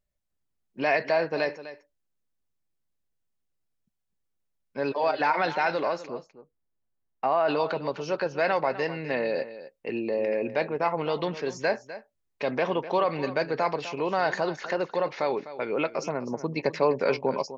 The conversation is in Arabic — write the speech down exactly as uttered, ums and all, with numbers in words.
لا، التلاتة تلاتة. اللي هو اللي عمل تعادل اصلا. اه، اللي هو كانت مطروشة كسبانة، وبعدين آه، ال- الباك بتاعهم اللي هو دومفريز ده كان بياخد الكرة من الباك بتاع برشلونة، خد خد الكرة بفاول، فبيقول لك اصلا إن المفروض دي كانت فاول، ما تبقاش جون اصلا.